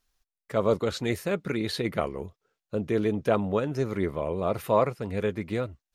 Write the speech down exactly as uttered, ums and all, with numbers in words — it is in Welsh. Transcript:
Cafodd gwasanaethau brys eu galw yn dilyn damwen ddifrifol ar ffordd yng Ngheredigion.